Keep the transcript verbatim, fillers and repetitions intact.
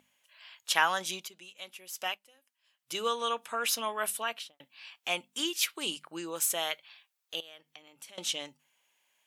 challenge you to be introspective, do a little personal reflection, and each week we will set an, an intention